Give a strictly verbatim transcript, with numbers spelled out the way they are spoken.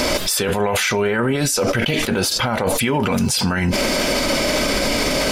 Several offshore areas are protected as part of Fiordlands Marine.